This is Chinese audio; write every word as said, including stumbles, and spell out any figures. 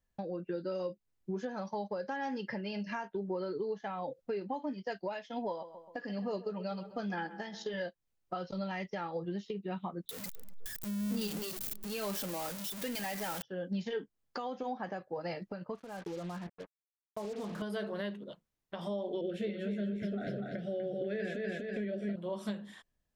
我觉得不是很后悔。当然你肯定他读博的路上会有，包括你在国外生活，他肯定会有各种各样的困难，但是呃总的来讲我觉得是一个比较好的决定。你你你有什么对你来讲是你是高中还在国内本科出来读的吗？还是哦我本科在国内读的，然后我我是研究生出来的，然后我也是也是有很多很